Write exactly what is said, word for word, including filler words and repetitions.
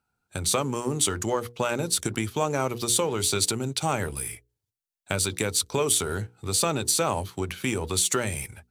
and some moons or dwarf planets could be flung out of the solar system entirely. As it gets closer, the Sun itself would feel the strain.